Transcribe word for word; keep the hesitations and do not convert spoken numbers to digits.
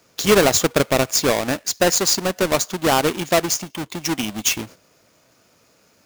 Chi nella sua preparazione spesso si metteva a studiare i vari istituti giuridici.